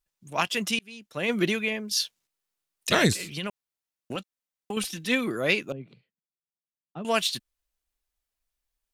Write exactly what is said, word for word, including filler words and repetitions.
watching T V, playing video games. Nice. You know what I'm supposed to do, right? Like I watched